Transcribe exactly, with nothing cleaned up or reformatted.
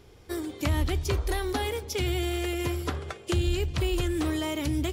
ചിത്രം വരച്ച്